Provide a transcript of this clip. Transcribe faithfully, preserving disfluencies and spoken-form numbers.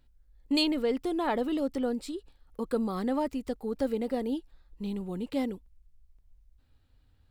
నేను వెళ్తున్న అడవి లోతులోంచి ఒక మానవాతీత కూత వినగానే నేను వణికాను.